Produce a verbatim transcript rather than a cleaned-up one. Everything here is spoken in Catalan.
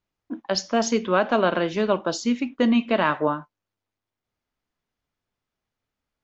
Està situat a la regió del Pacífic de Nicaragua.